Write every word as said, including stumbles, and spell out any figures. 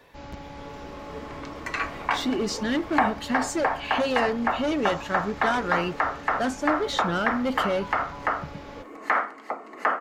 She is known for her classic Heian period travel diary, The Sarishna Nikki.